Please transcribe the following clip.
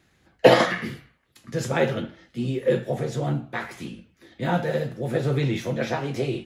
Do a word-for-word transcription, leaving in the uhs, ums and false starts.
Des Weiteren die äh, Professoren Bhakti, ja, der Professor Willich von der Charité,